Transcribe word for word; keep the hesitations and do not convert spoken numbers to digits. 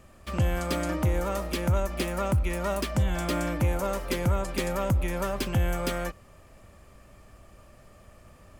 Never give up, give up, give up, give up. Never give up, give up, give up, give up. Never